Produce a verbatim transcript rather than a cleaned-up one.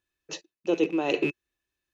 dat ik my